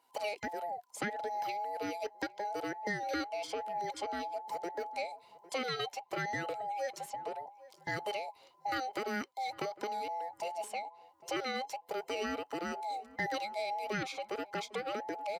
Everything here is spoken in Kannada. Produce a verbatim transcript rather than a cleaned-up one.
ಆದರೆ ನಂತರ ಈ ಕಲ್ಪನೆಯನ್ನು ತ್ಯಜಿಸಿ ಚಲನಚಿತ್ರ ತಯಾರಕರಾಗಿ ಅವರಿಗೆ ನಿರಾಶ್ರಿತರ ಕಷ್ಟಗಳ ಬಗ್ಗೆ